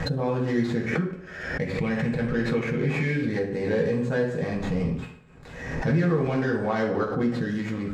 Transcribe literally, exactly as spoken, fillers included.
Technology Research Group, exploring contemporary social issues via data, insights, and change. Have you ever wondered why work weeks are usually